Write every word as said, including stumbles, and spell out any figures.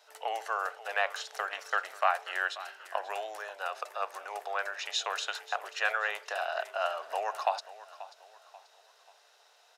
over the next thirty, thirty-five years, a roll-in of, of renewable energy sources that would generate uh, uh, lower cost